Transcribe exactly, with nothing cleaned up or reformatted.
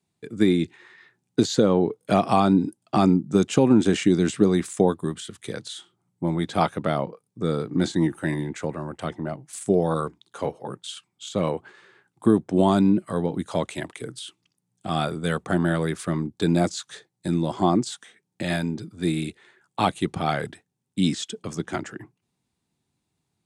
The so uh, on on the children's issue, there's really four groups of kids. When we talk about the missing Ukrainian children, we're talking about four cohorts. So group one are what we call camp kids. Uh, they're primarily from Donetsk and Luhansk and the occupied east of the country.